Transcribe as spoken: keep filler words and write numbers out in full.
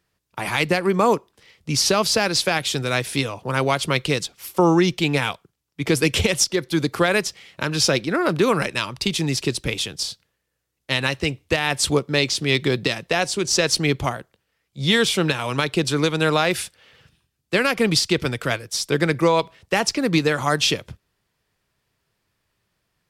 I hide that remote. The self-satisfaction that I feel when I watch my kids freaking out because they can't skip through the credits. I'm just like, you know what I'm doing right now? I'm teaching these kids patience. And I think that's what makes me a good dad. That's what sets me apart. Years from now, when my kids are living their life, they're not going to be skipping the credits. They're going to grow up. That's going to be their hardship.